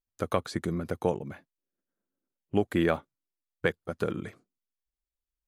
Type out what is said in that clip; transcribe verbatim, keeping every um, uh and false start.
kaksikymmentäkolme. Lukija Pekka Tölli.